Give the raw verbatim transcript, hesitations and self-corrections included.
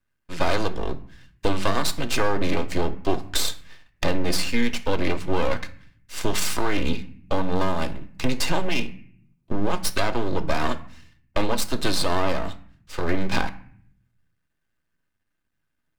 available, the vast majority of your books and this huge body of work for free online. Can you tell me what's that all about and what's the desire for impact?